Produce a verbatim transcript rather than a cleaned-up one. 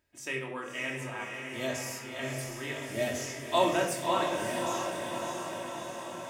Say the word Anzac. Yes. And it's real. Yes. Oh, that's funny. Yes.